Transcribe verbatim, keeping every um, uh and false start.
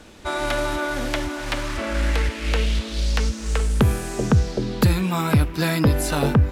Ты моя пленница,